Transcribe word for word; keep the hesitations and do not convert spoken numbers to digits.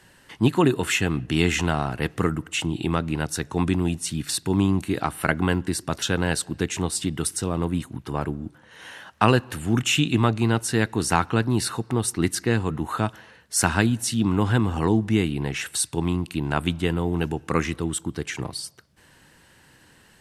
Nikoli ovšem běžná reprodukční imaginace kombinující vzpomínky a fragmenty spatřené skutečnosti do zcela nových útvarů, ale tvůrčí imaginace jako základní schopnost lidského ducha, sahající mnohem hlouběji než vzpomínky na viděnou nebo prožitou skutečnost.